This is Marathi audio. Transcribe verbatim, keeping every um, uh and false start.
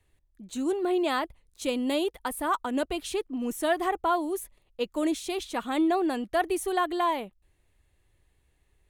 जून महिन्यात चेन्नईत असा अनपेक्षित मुसळधार पाऊस एकोणीसशे शहाण्णव नंतर दिसू लागलाय.